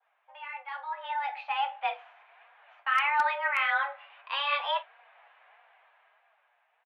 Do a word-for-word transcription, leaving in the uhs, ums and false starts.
They are double helix shaped that's spiraling around, and it's